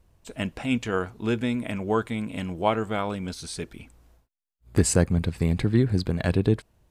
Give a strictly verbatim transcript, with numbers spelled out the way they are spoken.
and painter living and working in Water Valley, Mississippi. This segment of the interview has been edited